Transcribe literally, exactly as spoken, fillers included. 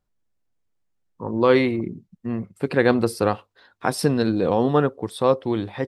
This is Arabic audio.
والله. مم، فكرة جامدة الصراحة. حاسس ان ال- عموما الكورسات والحتة